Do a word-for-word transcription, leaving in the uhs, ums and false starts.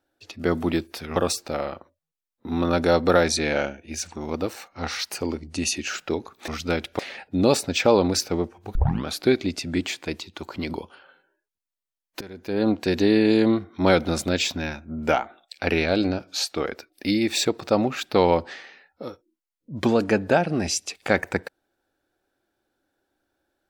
У тебя будет просто многообразие из выводов, аж целых десять штук. Ждать. Но сначала мы с тобой побухаем. А стоит ли тебе читать эту книгу? Мое однозначное «да». Реально стоит. И все потому, что благодарность как-то